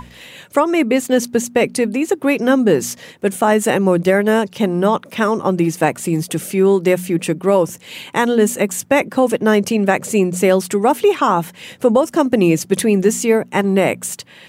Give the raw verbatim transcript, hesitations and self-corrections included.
From a business perspective, these are great numbers, but Pfizer and Moderna cannot count on these vaccines to fuel their future growth. Analysts expect COVID nineteen vaccine sales to roughly halve for both companies between this year and next.